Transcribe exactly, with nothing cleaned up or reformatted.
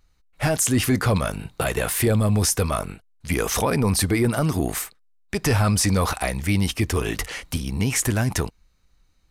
Herzlich willkommen bei der Firma Mustermann. Wir freuen uns über Ihren Anruf. Bitte haben Sie noch ein wenig Geduld. Die nächste Leitung.